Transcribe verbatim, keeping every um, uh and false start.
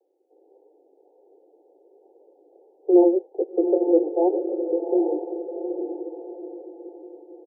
Новости суперзвезда.